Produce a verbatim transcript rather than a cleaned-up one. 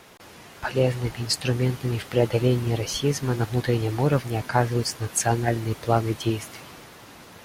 Полезными инструментами в преодолении расизма на внутреннем уровне оказываются национальные планы действий.